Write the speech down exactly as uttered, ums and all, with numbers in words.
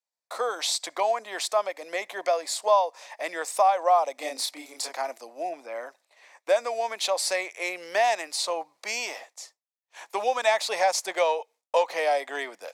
curse to go into your stomach and make your belly swell and your thigh rot, again speaking to kind of the womb there, then the woman shall say, amen, and so be it. The woman actually has to go, okay, I agree with it.